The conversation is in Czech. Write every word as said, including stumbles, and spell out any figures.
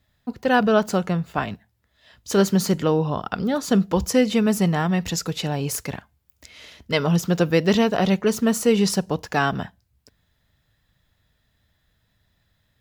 která byla celkem fajn. Psali jsme si dlouho a měl jsem pocit, že mezi námi přeskočila jiskra. Nemohli jsme to vydržet a řekli jsme si, že se potkáme.